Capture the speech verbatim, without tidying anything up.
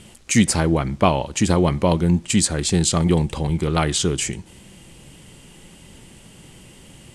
聚财晚报，聚财晚报跟聚财线上用同一个 LINE 社群。